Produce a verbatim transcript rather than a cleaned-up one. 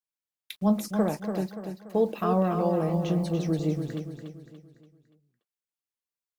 Once corrected, full power on all engines was resumed.